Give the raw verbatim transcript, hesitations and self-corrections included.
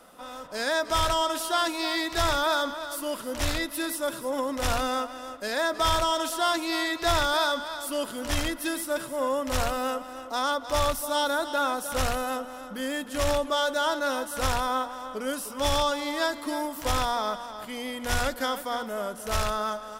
ای باران شهیدم سخدی تو سخونم، ای باران شهیدم سخدی تو سخونم. عباس سر دستم بی جو بدنت رسوایی کوفه خینه کفنت